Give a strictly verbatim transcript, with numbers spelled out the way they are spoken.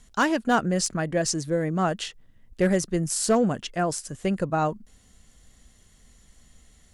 I have not missed my dresses very much. There has been so much else to think about.